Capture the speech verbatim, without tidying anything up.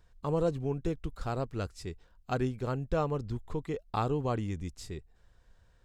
আমার আজ মনটা একটু খারাপ লাগছে আর এই গানটা আমার দুঃখকে আরও বাড়িয়ে দিচ্ছে।